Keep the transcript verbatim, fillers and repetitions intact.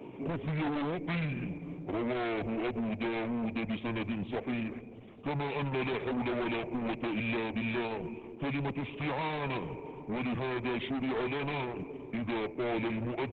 وفي الواقع رواه أبو داود بسند صحيح. كما أن لا حول ولا قوة إلا بالله كلمة استعانة، ولهذا شرع لنا إذا قال المؤذن